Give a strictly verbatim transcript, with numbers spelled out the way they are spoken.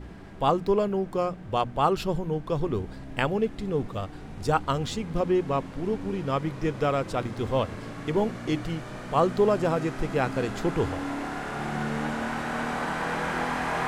পালতোলা নৌকা বা পালসহ নৌকা হল এমন একটি নৌকা, যা আংশিকভাবে বা পুরোপুরি নাবিকদের দ্বারা চালিত হয় এবং এটি পালতোলা জাহাজের থেকে আকারে ছোট হয়।